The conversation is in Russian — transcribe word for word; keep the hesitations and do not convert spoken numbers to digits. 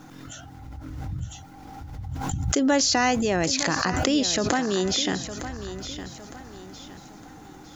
Ты большая девочка, а ты еще поменьше.